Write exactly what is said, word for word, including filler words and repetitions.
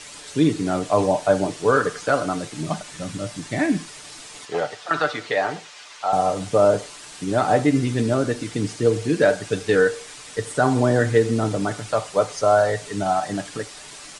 sweet, you know, I want, I want Word, Excel, and I'm like, no, I don't know if you can. Yeah. It turns out you can, uh, but you know, I didn't even know that you can still do that because there, it's somewhere hidden on the Microsoft website in a in a click.